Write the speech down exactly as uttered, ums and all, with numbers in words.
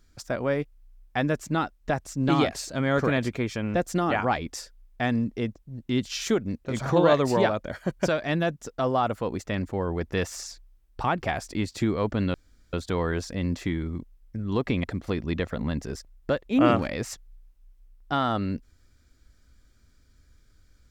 It's that way. And that's not, that's not. Yes, American correct. education. That's not yeah. right. And it it shouldn't. There's a whole other world yeah. out there. So, and that's a lot of what we stand for with this podcast, is to open the, those doors into looking at completely different lenses. But anyways, uh. um,